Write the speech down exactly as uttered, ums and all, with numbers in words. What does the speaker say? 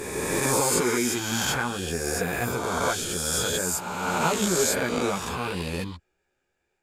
also raising challenges and ethical questions such as, how do you respect the autonomy and